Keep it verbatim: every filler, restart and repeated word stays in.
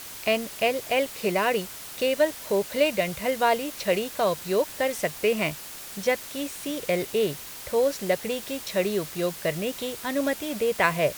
N L L खिलाड़ी केवल खोखले डंठल वाली छड़ी का उपयोग कर सकते हैं, जबकि सी एल ए ठोस लकड़ी की छड़ी उपयोग करने की अनुमति देता है।